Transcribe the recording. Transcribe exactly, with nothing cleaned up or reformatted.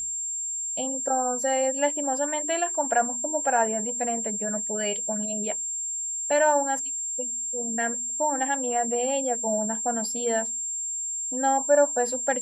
Entonces, lastimosamente las compramos como para días diferentes. Yo no pude ir con ella, pero aún así fui con una- con unas amigas de ella, con unas conocidas. No, pero fue súper